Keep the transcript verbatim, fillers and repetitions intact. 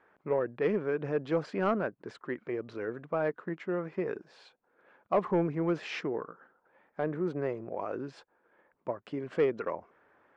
Lord David had Josiana discreetly observed by a creature of his, of whom he was sure, and whose name was Barkilphedro.